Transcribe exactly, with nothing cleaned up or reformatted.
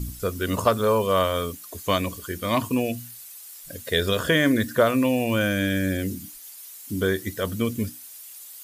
קצת במיוחד לאור התקופה הנוכחית. אנחנו כאזרחים נתקלנו בהתאבדות